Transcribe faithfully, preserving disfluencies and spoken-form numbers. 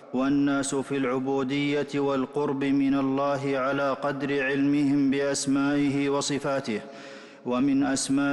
والناس في العبودية والقرب من الله على قدر علمهم بأسمائه وصفاته. ومن أسمائه